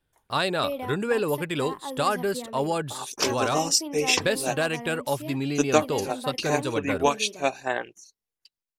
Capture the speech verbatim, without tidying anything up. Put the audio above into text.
ఆయన రెండువేల ఒకటిలో స్టార్డస్ట్ అవార్డ్స్ ద్వారా బెస్ట్ డైరెక్టర్ ఆఫ్ ది మిలీనియంతో సత్కరించబడ్డారు.